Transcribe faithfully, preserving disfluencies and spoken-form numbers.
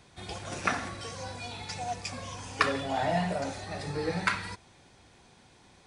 Kita mulai ya, terus nggak sendiri.